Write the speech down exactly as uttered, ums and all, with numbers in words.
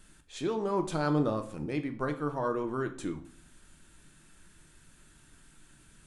She'll know time enough and maybe break her heart over it too.